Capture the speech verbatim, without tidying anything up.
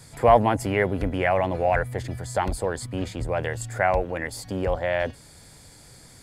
twelve months a year we can be out on the water fishing for some sort of species, whether it's trout, winter steelhead.